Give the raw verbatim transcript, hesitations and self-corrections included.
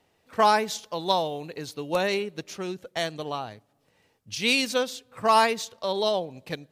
Christ alone is the way, the truth, and the life. Jesus Christ alone can